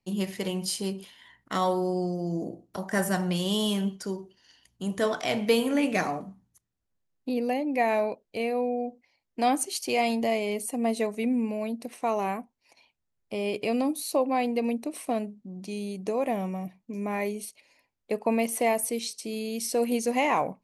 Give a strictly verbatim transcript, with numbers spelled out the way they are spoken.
em referente ao, ao casamento. Então é bem legal. Que legal. Eu não assisti ainda essa, mas já ouvi muito falar. É, eu não sou ainda muito fã de dorama, mas eu comecei a assistir Sorriso Real.